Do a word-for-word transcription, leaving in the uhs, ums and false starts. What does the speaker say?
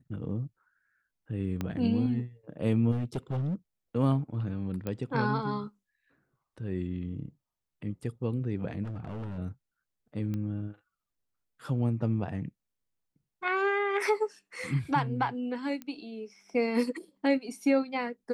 nữa thì bạn Ừm. mới em mới chất vấn, đúng hông? Thì mình phải chất Ờ, vấn chứ. ờ. Thì em chất vấn thì bạn nó bảo là "Em, ơ, không quan tâm bạn." A! Bạn bạn hơi bị kh hơi bị siêu nha, c